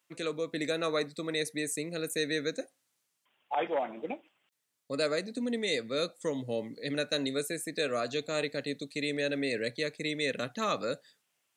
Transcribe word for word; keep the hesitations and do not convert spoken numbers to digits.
කියලා ඔබ පිළිගන්නවා වෛද්‍යතුමනි S B S සිංහල සේවය වෙත. ආයිබෝවන් නේ. හොඳයි වෛද්‍යතුමනි මේ work from home එහෙම නැත්නම් නිවසේ සිට රාජකාරී කටයුතු කිරීම යන මේ රැකියා කිරීමේ රටාව